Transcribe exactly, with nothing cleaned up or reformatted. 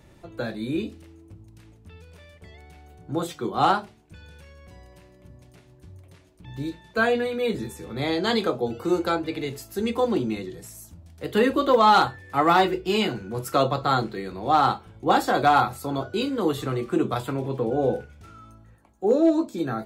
あたり、もしくは、立体のイメージですよね。何かこう空間的で包み込むイメージです。え、ということは、arrive in を使うパターンというのは、話者がその in の後ろに来る場所のことを、大きな